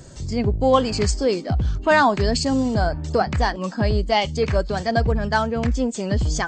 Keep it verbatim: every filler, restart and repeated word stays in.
这个玻璃是碎的，会让我觉得生命的短暂。我们可以在这个短暂的过程当中尽情的去享